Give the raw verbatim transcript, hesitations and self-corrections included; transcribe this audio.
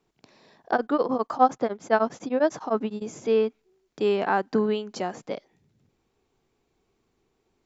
a group who calls themselves Serious Hobbies say they are doing just that